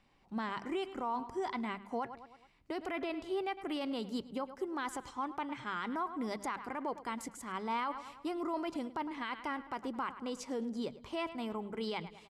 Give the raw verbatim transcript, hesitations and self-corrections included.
มาเรียกร้องเพื่ออนาคตโดยประเด็นที่นักเรียนเนี่ยหยิบยกขึ้นมาสะท้อนปัญหานอกเหนือจากระบบการศึกษาแล้วยังรวมไปถึงปัญหาการปฏิบัติในเชิงเหยียดเพศในโรงเรียน